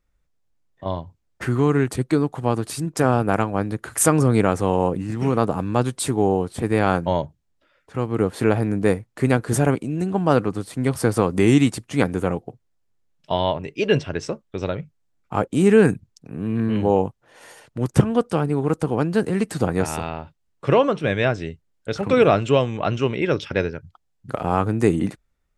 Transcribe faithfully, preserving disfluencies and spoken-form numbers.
어. 그거를 제껴놓고 봐도 진짜 나랑 완전 극상성이라서 일부러 나도 안 마주치고 최대한 어. 트러블이 없을라 했는데 그냥 그 사람이 있는 것만으로도 신경 쓰여서 내일이 집중이 안 되더라고. 어, 근데 일은 잘했어? 그 사람이? 아, 일은 음, 응. 뭐 못한 것도 아니고 그렇다고 완전 엘리트도 아니었어. 아, 그러면 좀 애매하지. 그럼 성격이라도 안 좋아하면 안 좋으면 일이라도 잘해야 되잖아. 아, 근데 일,